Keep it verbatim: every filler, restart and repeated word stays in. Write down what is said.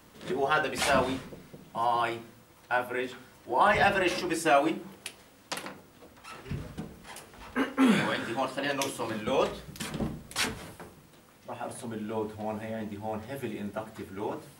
اللي هو هذا بيساوي I average. واي افريج شو بيساوي؟ وعندي هون خلينا نرسم اللود. راح ارسم اللود هون. هي عندي هون heavily inductive load.